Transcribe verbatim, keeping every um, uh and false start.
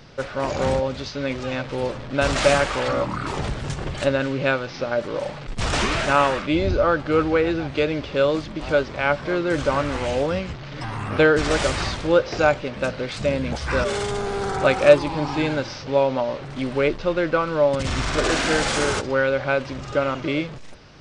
front roll, just an example, and then back roll, and then we have a side roll. Now these are good ways of getting kills because after they're done rolling, there's like a split second that they're standing still. Like as you can see in the slow-mo, you wait till they're done rolling, you put your cursor where their head's gonna be,